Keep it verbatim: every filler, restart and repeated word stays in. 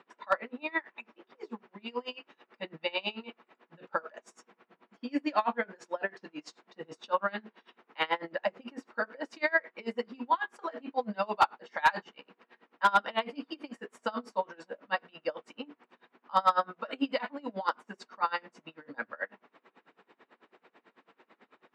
part in here, I think he's really conveying the purpose. He's the author of this letter to these to his children, and I think his purpose here is that he wants to let people know about the tragedy. Um, and I think he thinks that some soldiers might be guilty, um, but he definitely wants this crime to be remembered.